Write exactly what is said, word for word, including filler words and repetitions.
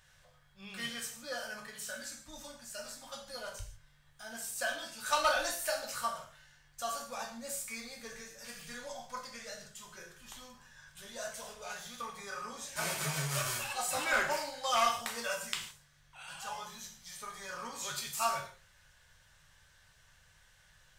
كاين اللي تقول انا ما كنستعملش البوفون، ما كنستعملش المخدرات، انا استعملت الخمر. علاش استعملت الخمر؟ اتصلت بواحد الناس كاينين قال لك هذاك الدري هو امبورتي، قال لي عندك التوكل، قلت له شنو؟ قال لي تاخذ واحد الجيتر ودير الروج. قسم بالله اخويا العزيز تاخذ جيتر ديال الروج وتيتحرك.